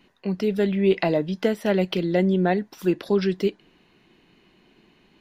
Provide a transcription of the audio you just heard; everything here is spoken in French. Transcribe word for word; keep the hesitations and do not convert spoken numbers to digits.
ont évalué à la vitesse à laquelle l'animal pouvait projeter